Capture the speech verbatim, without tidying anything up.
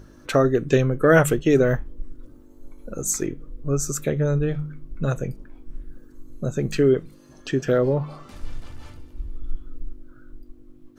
target demographic either. Let's see, what's this guy gonna do? Nothing. Nothing too too terrible.